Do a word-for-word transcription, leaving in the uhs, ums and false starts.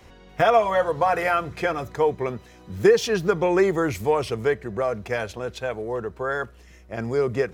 Hello, everybody. I'm Kenneth Copeland. This is the Believer's Voice of Victory broadcast. Let's have a word of prayer, and we'll get